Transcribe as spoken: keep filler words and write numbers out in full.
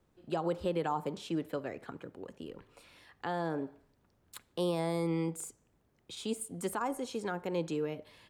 y'all would hit it off and she would feel very comfortable with you. Um, and she decides that she's not going to do it.